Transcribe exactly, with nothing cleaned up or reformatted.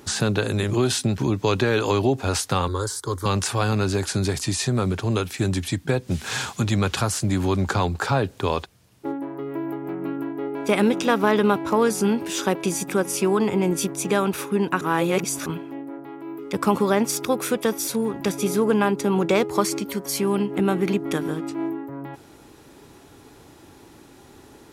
Center in dem größten Bordell Europas damals. Dort waren zweihundertsechsundsechzig Zimmer mit hundertvierundsiebzig Betten. Und die Matratzen, die wurden kaum kalt dort. Der Ermittler Waldemar Paulsen beschreibt die Situation in den siebziger und frühen Achtziger. Der Konkurrenzdruck führt dazu, dass die sogenannte Modellprostitution immer beliebter wird.